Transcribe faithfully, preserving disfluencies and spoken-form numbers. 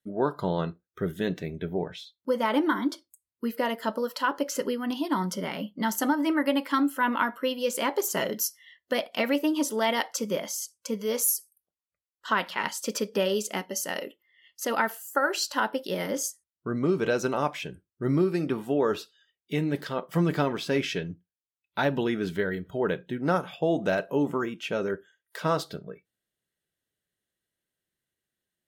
work on preventing divorce. With that in mind, we've got a couple of topics that we want to hit on today. Now, some of them are going to come from our previous episodes, but everything has led up to this, to this podcast, to today's episode. So our first topic is... remove it as an option. Removing divorce in the con- from the conversation, I believe, is very important. Do not hold that over each other constantly.